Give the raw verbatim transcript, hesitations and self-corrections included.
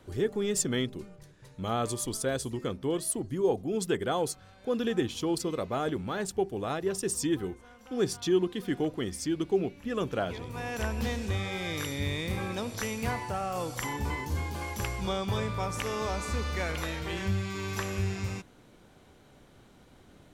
reconhecimento. Mas o sucesso do cantor subiu alguns degraus quando ele deixou seu trabalho mais popular e acessível, um estilo que ficou conhecido como pilantragem. Eu era neném, não tinha talco, mamãe passou açúcar em mim.